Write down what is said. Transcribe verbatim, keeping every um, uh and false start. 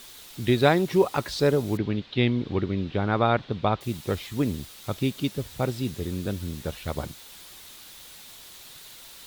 ڈیزائن چھُ اکثر وُڑوٕنۍ کیمۍ، وُڑوٕنۍ جاناوار تہٕ باقی دۄشوٕنی حقیقی تہٕ فرضی درندن ہُنٛد درشاوان۔